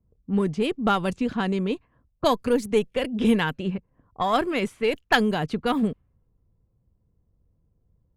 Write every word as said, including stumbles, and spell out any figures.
مجھے باورچی خانے میں کاکروچ دیکھ کر گھن آتی ہے اور میں اس سے تنگ آ چکا ہوں۔